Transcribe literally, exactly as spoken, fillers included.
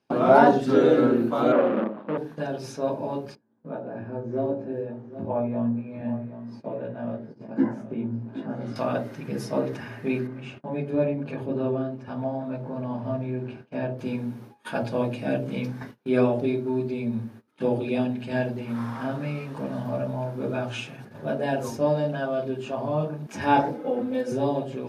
درس ساعات و لحظات پایانی سال نود و سه هستیم. چند ساعت دیگه سال تحویل میشه. امیدواریم که خداوند تمام گناهانی رو که کردیم، خطا کردیم، یاغی بودیم، طغیان کردیم، همه این گناه ها رو ما ببخشه و در سال نود و چهار طبع و مزاج و